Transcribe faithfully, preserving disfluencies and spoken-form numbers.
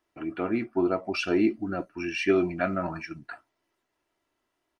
El territori podrà posseir una posició dominant en la Junta.